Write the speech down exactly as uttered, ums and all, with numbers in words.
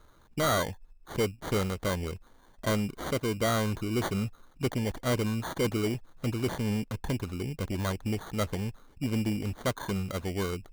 "Now," said Sir Nathaniel, and settled down to listen, looking at Adam steadily and listening attentively that he might miss nothing, even the inflection of a word.